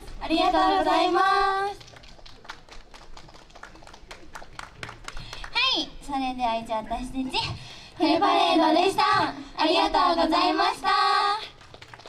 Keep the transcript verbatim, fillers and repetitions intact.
ありがとうございます。はい、それでは以上私たちフルパレードでした。ありがとうございました。